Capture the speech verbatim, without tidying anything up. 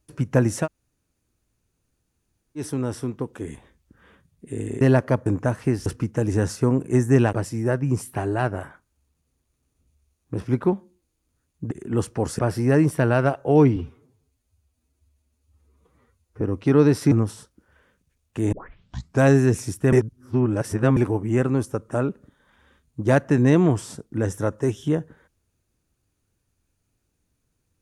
hospitalizado. Es un asunto que eh, de la porcentaje de hospitalización es de la capacidad instalada. ¿Me explico? De los por capacidad instalada hoy. Pero quiero decirnos que desde el sistema de la sede del gobierno estatal ya tenemos la estrategia